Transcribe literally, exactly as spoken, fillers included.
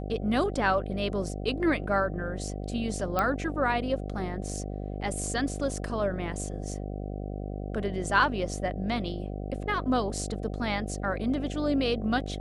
It no doubt enables ignorant gardeners to use a larger variety of plants as senseless color masses. But it is obvious that many, if not most, of the plants are individually made much